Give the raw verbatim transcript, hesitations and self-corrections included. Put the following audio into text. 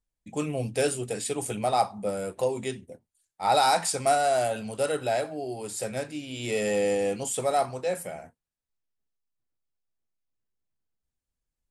يكون ممتاز وتأثيره في الملعب آه، قوي جدا، على عكس ما المدرب لعبه السنة دي آه، نص ملعب مدافع.